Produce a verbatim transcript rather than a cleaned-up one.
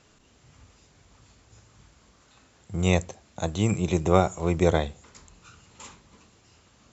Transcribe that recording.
нет один или два выбирай